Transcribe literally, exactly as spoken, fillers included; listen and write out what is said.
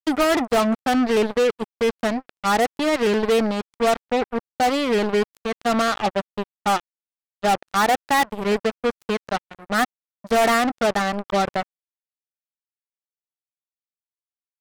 Aligarh junction railway station भारतीय railway नेटवर्कको उत्तरी रेलवे क्षेत्रमा अवस्थित छ र भारतका धेरैजसो क्षेत्रहरूमा जडान प्रदान गर्दछ।